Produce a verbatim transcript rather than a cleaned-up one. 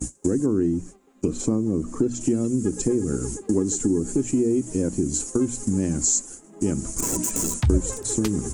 Gregory, the son of Christian the tailor, was to officiate at his first Mass and preach his first sermon.